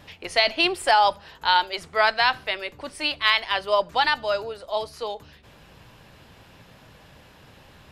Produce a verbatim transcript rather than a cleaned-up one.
He said himself, um, his brother Femi Kuti, and as well Burna Boy, who is also